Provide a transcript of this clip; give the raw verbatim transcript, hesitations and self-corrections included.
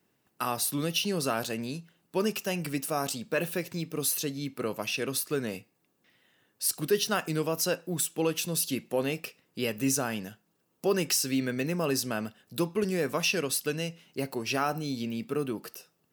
a slunečního záření Ponic Tank vytváří perfektní prostředí pro vaše rostliny. Skutečná inovace u společnosti Ponic je design. Ponic svým minimalismem doplňuje vaše rostliny jako žádný jiný produkt.